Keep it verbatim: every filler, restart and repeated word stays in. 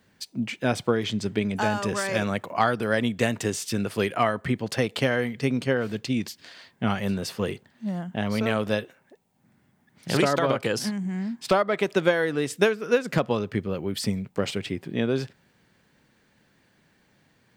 aspirations of being a dentist, oh, right. and like, are there any dentists in the fleet? Are people take care taking care of their teeth uh, in this fleet? Yeah, and we so, know that at Starbuck, least Starbuck is mm-hmm. Starbuck at the very least. There's there's a couple other people that we've seen brush their teeth. You know, there's